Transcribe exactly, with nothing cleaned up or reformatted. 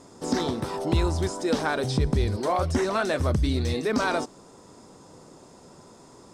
Meals we still had a chip in. Raw deal I never been in. They might have